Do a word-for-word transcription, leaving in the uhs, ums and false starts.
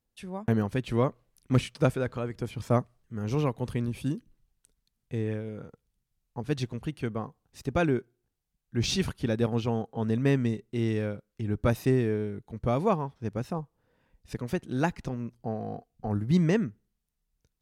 Tu vois ? Ouais, mais en fait, tu vois, moi, je suis tout à fait d'accord avec toi sur ça. Mais un jour, j'ai rencontré une fille et euh, en fait, j'ai compris que ben, c'était pas le, le chiffre qui la dérangeait en, en elle-même et, et, euh, et le passé euh, qu'on peut avoir. Hein. C'est pas ça. C'est qu'en fait, l'acte en, en, en lui-même,